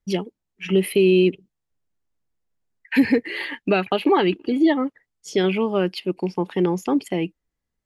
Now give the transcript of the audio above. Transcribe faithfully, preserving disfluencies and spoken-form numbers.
Bien. Je le fais, bah franchement avec plaisir, hein. Si un jour euh, tu veux qu'on s'entraîne ensemble, c'est avec